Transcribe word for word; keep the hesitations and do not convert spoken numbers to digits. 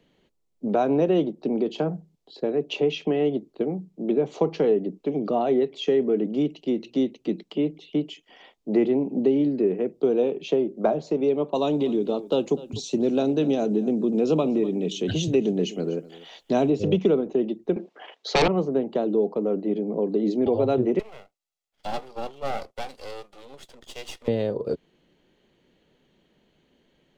Ben nereye gittim geçen sene? Çeşme'ye gittim. Bir de Foça'ya gittim. Gayet şey böyle git git git git git hiç derin değildi. Hep böyle şey bel seviyeme falan geliyordu. Hatta çok sinirlendim ya dedim bu ne zaman derinleşecek? Hiç derinleşmedi. Neredeyse bir Evet. kilometre gittim. Sana nasıl denk geldi o kadar derin orada? İzmir o kadar Abi derin. abi valla ben e, duymuştum Çeşme